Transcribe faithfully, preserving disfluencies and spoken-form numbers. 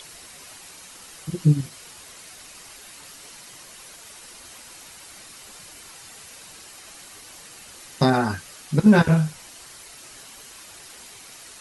Mhm. Nah, benar.